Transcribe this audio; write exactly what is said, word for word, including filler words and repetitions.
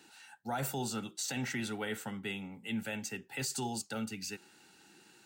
Rifles are centuries away from being invented. Pistols don't exist.